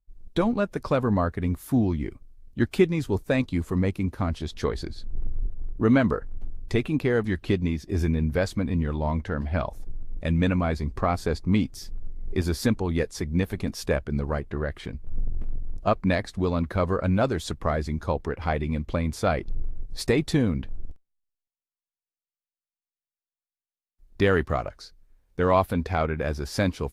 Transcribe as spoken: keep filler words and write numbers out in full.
Don't let the clever marketing fool you. Your kidneys will thank you for making conscious choices. Remember, taking care of your kidneys is an investment in your long-term health, and minimizing processed meats is a simple yet significant step in the right direction. Up next, we'll uncover another surprising culprit hiding in plain sight. Stay tuned. Dairy products. They're often touted as essential